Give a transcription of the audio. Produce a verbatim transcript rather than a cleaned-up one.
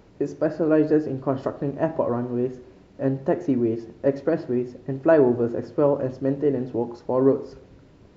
it specialises in constructing airport runways and taxiways expressways and flyovers as well as maintenance works for roads